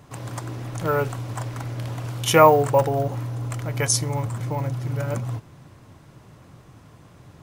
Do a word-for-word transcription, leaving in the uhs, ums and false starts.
Or a gel bubble, I guess you want, if you want to do that.